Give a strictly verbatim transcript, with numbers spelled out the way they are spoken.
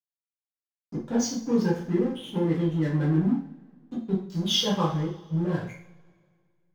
Les principaux affluents sont les rivières Mamoni, Pipiti, Chararet ou Linge.